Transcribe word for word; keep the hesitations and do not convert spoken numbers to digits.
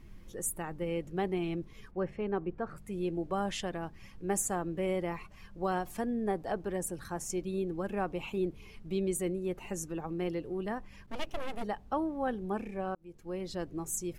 الاستعداد ما نام، وفينا بتغطية مباشرة مساء امبارح وفند أبرز الخاسرين والرابحين بميزانية حزب العمال الأولى، ولكن هذه لأول مرة بيتواجد نصيف